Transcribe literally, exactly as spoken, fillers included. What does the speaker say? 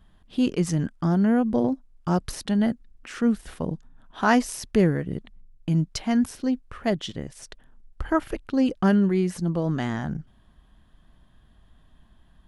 He is an honorable, obstinate, truthful, high-spirited, intensely prejudiced, perfectly unreasonable man.